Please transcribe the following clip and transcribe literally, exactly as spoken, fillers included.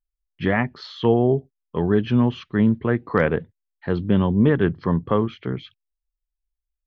Jack's sole original screenplay credit has been omitted from posters.